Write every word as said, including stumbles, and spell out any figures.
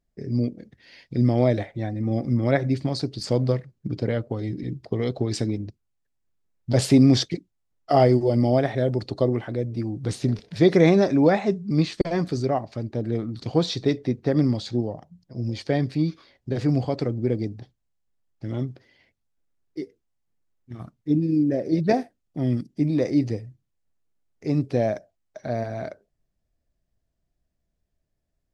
الم- الموالح، يعني المو- الموالح دي في مصر بتتصدر بطريقه كويسه، بطريقه كويسه جدا. بس المشكله، ايوه الموالح اللي هي البرتقال والحاجات دي. بس الفكره هنا الواحد مش فاهم في زراعه، فانت اللي تخش ت- ت- تعمل مشروع ومش فاهم فيه، ده فيه مخاطره كبيره جدا. تمام. إ- آه، الا اذا مم، الا اذا انت آه